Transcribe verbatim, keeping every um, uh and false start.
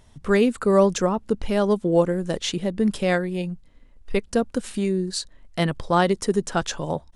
Brave girl dropped the pail of water that she had been carrying, picked up the fuse, and applied it to the touch hole.